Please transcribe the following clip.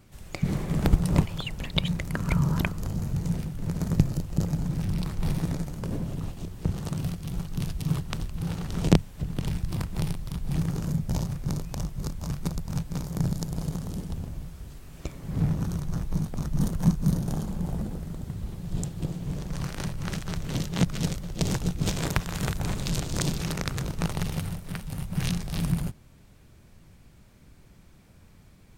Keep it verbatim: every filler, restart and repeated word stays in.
Deixa pra gente agora.